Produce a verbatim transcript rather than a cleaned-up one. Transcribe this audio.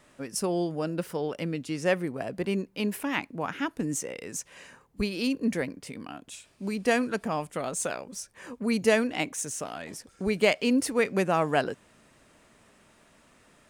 It's all wonderful images everywhere. But in, in fact, what happens is we eat and drink too much. We don't look after ourselves. We don't exercise. We get into it with our relatives.